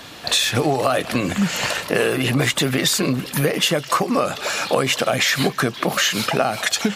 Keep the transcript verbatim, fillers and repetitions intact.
Hoheiten, äh, ich möchte wissen, welcher Kummer euch drei schmucke Burschen plagt.